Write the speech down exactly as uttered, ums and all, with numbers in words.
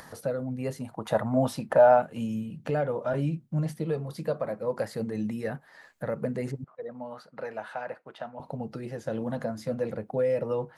estar un día sin escuchar música y claro, hay un estilo de música para cada ocasión del día. De repente dicen que queremos relajar, escuchamos como tú dices alguna canción del recuerdo